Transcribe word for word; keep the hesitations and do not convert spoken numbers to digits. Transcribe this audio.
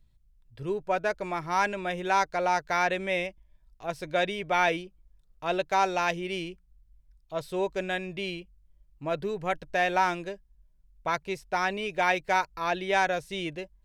ध्रुपदक महान महिला कलाकारमे असगरी बाइ, अलका लाहिरी, अशोक नण्डी, मधु भट्ट तैलाङ्ग, पाकिस्तानी गायिका आलिया रशीद।